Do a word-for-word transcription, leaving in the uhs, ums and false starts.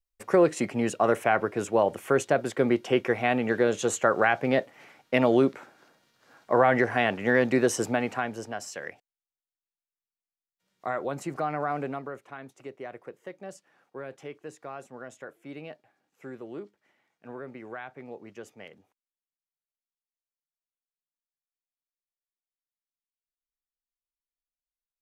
acrylics, you can use other fabric as well. The first step is going to be take your hand and you're going to just start wrapping it in a loop around your hand. And you're going to do this as many times as necessary. All right, once you've gone around a number of times to get the adequate thickness, we're going to take this gauze and we're going to start feeding it through the loop, and we're going to be wrapping what we just made.